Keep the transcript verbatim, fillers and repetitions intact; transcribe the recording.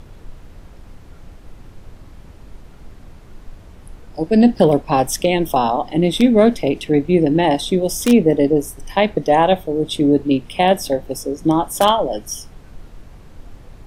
Open the PillarPod scan file, and as you rotate to review the mesh, you will see that it is the type of data for which you would need C A D surfaces, not solids.